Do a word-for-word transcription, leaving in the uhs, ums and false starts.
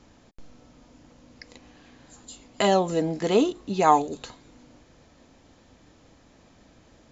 элвин грей yard